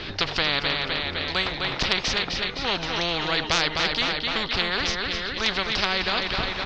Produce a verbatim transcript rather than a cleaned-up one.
The fan, Lane, Lane takes it. We'll roll right by Becky. Who cares? Leave him tied up.